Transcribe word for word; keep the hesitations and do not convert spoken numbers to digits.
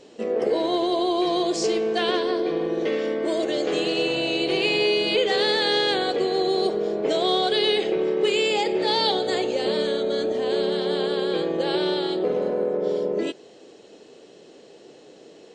잊고 싶다 옳은 일이라고 너를 위해 떠나야만 한다고